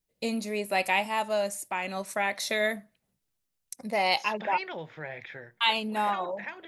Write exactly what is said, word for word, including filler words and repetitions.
injuries. Like I have a spinal fracture that I got. Spinal fracture. I How know. how